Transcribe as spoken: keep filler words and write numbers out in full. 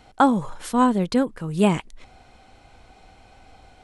Oh, Father, don't go yet.